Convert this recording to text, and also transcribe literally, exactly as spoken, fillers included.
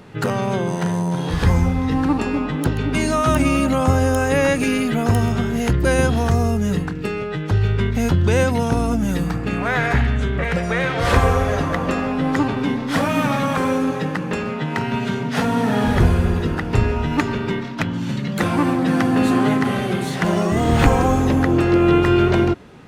Go home. 이거 이러야 얘기로 핵배워며 핵배워며